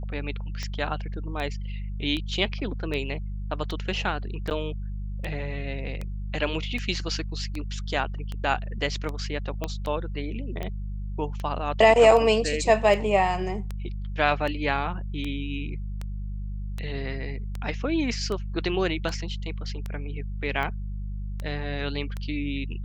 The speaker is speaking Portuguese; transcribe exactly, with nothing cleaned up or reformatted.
acompanhamento com um psiquiatra e tudo mais. E tinha aquilo também, né? Tava tudo fechado. Então, é, era muito difícil você conseguir um psiquiatra que dá, desse pra você ir até o consultório dele, né? Por falar pra realmente dele, te avaliar, né? Pra avaliar e... É, aí foi isso. Eu demorei bastante tempo, assim, pra me recuperar. É, eu lembro que